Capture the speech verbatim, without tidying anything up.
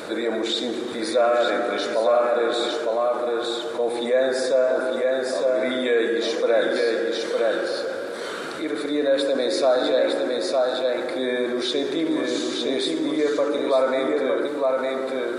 Poderíamos sintetizar entre as palavras, as palavras confiança, confiança, alegria e esperança. E esperança. E referia nesta mensagem, esta mensagem que nos sentimos, nos neste dia particularmente, particularmente